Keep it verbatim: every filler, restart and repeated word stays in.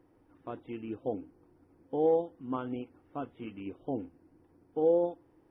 发吉利哄，波玛尼发吉利哄，波